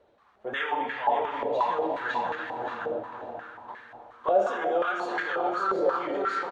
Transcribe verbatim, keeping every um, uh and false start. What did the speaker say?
For they will be called children of God. Blessed are those who are persecuted